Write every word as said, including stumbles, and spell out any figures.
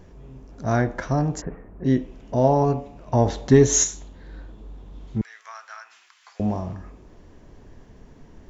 I can't eat all of this Navratan Korma.